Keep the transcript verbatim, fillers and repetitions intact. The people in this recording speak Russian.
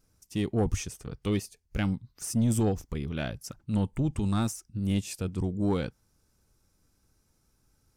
общества, то есть прям с низов появляется. Но тут у нас нечто другое.